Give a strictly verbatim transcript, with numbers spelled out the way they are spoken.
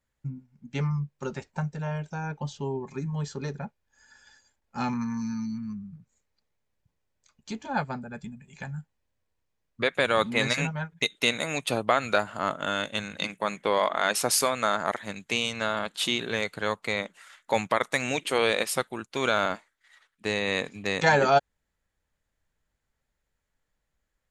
mm, bien protestante, la verdad, con su ritmo y su letra. Am, ¿Qué otra banda latinoamericana? Ve, pero tienen, Mencióname algo. ti- tienen muchas bandas ah, ah, en, en cuanto a esa zona, Argentina, Chile, creo que comparten mucho esa cultura de, de, Claro, de-